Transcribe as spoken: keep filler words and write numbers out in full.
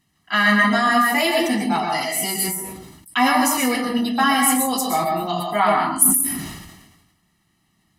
And my favourite thing about this is I always feel like when you buy a sports bra from a lot of brands,